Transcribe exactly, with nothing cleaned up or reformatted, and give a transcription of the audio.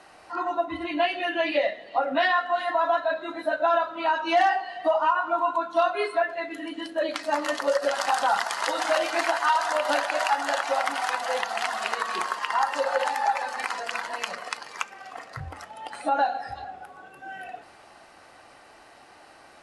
लोगों को बिजली नहीं मिल रही है और मैं आपको ये वादा करती हूँ कि सरकार अपनी आती है तो आप लोगों को चौबीस घंटे बिजली जिस तरीके से हमने सोच के रखा था उस तरीके से आपको घर के अंदर चौबीस घंटे बिजली मिलेगी। आपको कोई चिंता करने की जरूरत नहीं है। सड़क